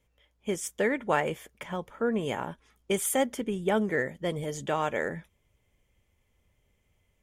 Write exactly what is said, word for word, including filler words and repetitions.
His third wife, Calpurnia, is said to be younger than his daughter.